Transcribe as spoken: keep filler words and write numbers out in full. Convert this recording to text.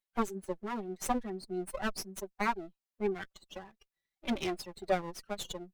Presence of mind sometimes means the absence of body, remarked Jack, in answer to Dolly's question.